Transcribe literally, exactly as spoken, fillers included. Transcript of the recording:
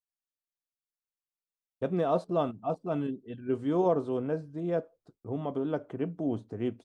يا ابني اصلا اصلا الريفيورز والناس ديت هم بيقول لك كريب وستريبس.